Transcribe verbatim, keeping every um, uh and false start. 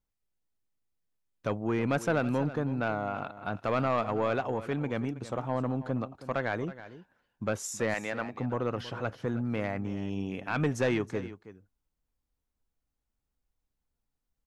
طب ومثلا ممكن آه، طب انا هو لا هو فيلم جميل بصراحة وانا ممكن اتفرج عليه. بس يعني انا ممكن برضه ارشح لك فيلم يعني عامل زيه كده.